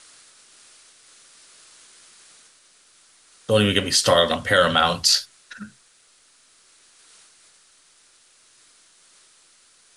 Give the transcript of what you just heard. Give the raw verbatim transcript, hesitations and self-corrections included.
Don't even get me started on Paramount.